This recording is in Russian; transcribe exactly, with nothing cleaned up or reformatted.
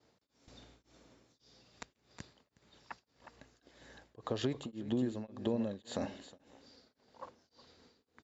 покажите еду из макдональдса